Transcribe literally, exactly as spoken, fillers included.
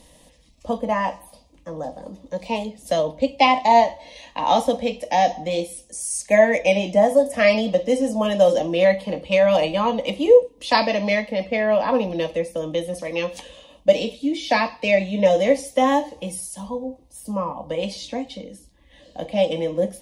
polka dots. I love them. Okay, so pick that up. I also picked up this skirt, and it does look tiny, but this is one of those American Apparel. And y'all, if you shop at American Apparel, I don't even know if they're still in business right now, but if you shop there, you know their stuff is so small, but it stretches. Okay, and it looks